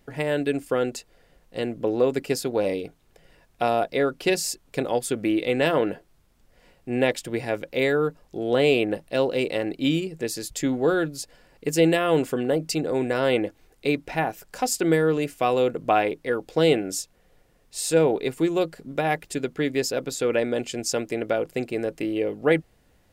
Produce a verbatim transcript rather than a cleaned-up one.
hand in front and below the kiss away. Uh, air kiss can also be a noun. Next, we have air lane, L A N E. This is two words. It's a noun from nineteen oh nine, a path customarily followed by airplanes. So, if we look back to the previous episode, I mentioned something about thinking that the uh, right